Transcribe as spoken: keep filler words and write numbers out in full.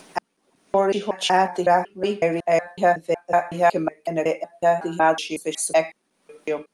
Orí hátíí ra rí ar rí ar the bheith a bheith in a bheith a bheith she fish